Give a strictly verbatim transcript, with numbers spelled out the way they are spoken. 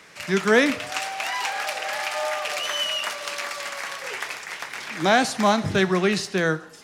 You agree? Last month, they released their